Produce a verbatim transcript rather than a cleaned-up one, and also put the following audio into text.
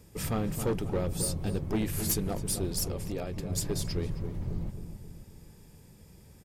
Find photographs and a brief synopsis of the item's history.